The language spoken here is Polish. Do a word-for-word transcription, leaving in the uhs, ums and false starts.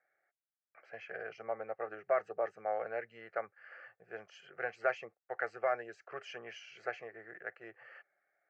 W sensie, że mamy naprawdę już bardzo, bardzo mało energii i tam wręcz, wręcz zasięg pokazywany jest krótszy niż zasięg, jaki